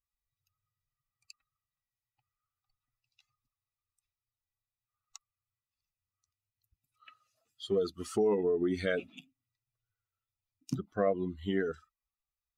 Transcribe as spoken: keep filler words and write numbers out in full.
So as before, where we had the problem here